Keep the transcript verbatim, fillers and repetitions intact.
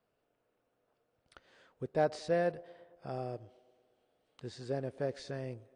With that said, uh, this is N F X saying,